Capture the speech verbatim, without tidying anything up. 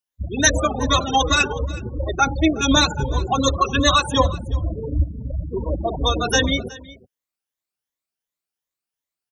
L'inaction gouvernementale est un crime de masse contre notre génération, contre nos amis.